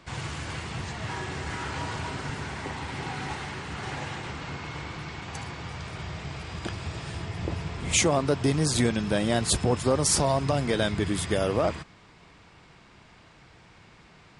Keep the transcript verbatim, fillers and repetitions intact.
Şu anda deniz yönünden, yani sporcuların sağından gelen bir rüzgar var.